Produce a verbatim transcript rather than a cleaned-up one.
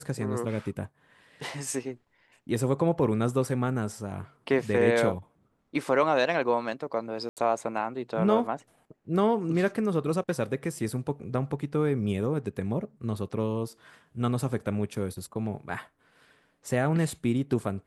que hacía nuestra Uf, gatita. sí, Y eso fue como por unas dos semanas, ah, qué de feo. hecho. ¿Y fueron a ver en algún momento cuando eso estaba sonando y todo lo No, demás? no, mira que nosotros, a pesar de que sí es un po- da un poquito de miedo, de temor, nosotros no nos afecta mucho eso. Es como, bah, sea un espíritu